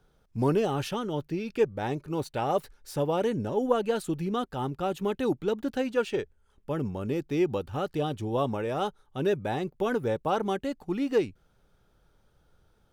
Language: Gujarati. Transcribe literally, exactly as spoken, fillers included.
મને આશા નહોતી કે બેંકનો સ્ટાફ સવારે નવ વાગ્યા સુધીમાં કામકાજ માટે ઉપલબ્ધ થઈ જશે, પણ મને તે બધા ત્યાં જોવા મળ્યા અને બેંક પણ વેપાર માટે ખુલી ગઈ.